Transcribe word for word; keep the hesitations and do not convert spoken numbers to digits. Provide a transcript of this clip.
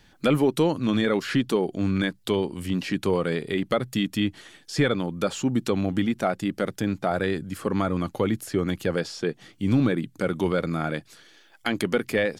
Dal voto non era uscito un netto vincitore e i partiti si erano da subito mobilitati per tentare di formare una coalizione che avesse i numeri per governare, anche perché